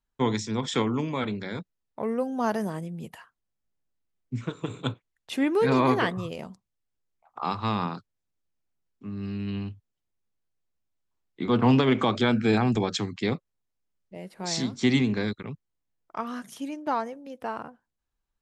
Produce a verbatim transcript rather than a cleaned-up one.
보겠습니다. 혹시 얼룩말인가요? 얼룩말은 아닙니다. 줄무늬는 야, 아니에요. 아하, 음, 이거 정답일 것 같긴 한데 한 번 더 맞춰볼게요. 네, 혹시 좋아요. 기린인가요, 그럼? 아, 기린도 아닙니다.